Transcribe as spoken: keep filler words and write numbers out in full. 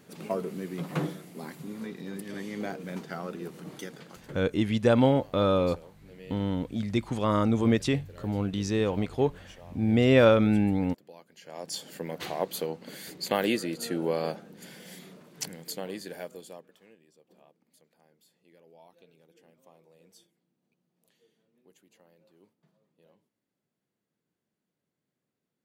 it's part of maybe lacking in, in, in that mentality of get the puck. Euh, évidemment, euh, on, il découvre un nouveau métier, comme on le disait hors micro, mais euh, from up top, so it's not easy to uh, you know, it's not easy to have those opportunities up top. Sometimes you got to walk and you got to try and find lanes, which we try and do, you know.